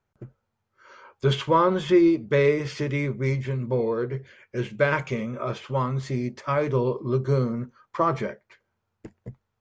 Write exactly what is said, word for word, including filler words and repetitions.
The Swansea Bay City Region Board is backing a Swansea Tidal Lagoon project.